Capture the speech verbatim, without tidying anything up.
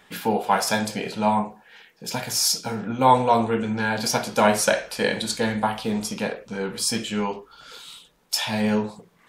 four or five centimetres long. It's like a, a long, long ribbon there. I just had to dissect it and just going back in to get the residual tail